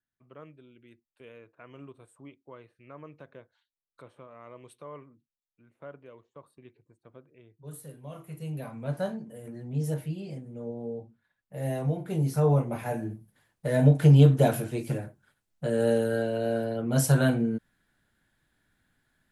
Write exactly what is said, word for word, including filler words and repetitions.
البراند اللي بيتعمل له تسويق كويس، انما انت ك... كش... على مستوى الفردي او الشخصي ليك هتستفاد ايه؟ بص، الماركتينج عامة الميزة فيه إنه آه، ممكن يصور محل، آه، ممكن يبدع في فكرة، آه، مثلا